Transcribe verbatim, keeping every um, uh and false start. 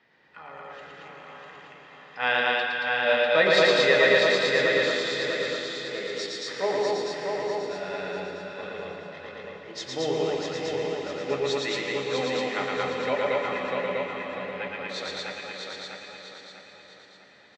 And uh, basically, yeah, basically, yeah, it's probably, uh, it's more like what's the normal capital?